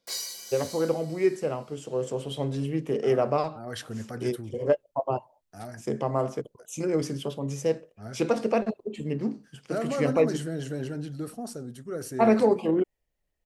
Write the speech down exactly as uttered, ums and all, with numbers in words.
Il y a la forêt de Rambouillet, tu sais, elle est un peu sur, sur soixante-dix-huit et et là-bas Ah ouais, je connais pas du et tout. c'est vraiment pas mal. Ah ouais? C'est pas mal, c'est pas mal. Sinon, il y a aussi le soixante-dix-sept. Je Ouais. sais pas, je t'ai pas demandé tu venais d'où? Peut-être Ah que tu moi, viens bah pas non, mais du je viens je viens je viens d'Île-de-France, ah mais du coup là, ah c'est d'accord, OK, oui.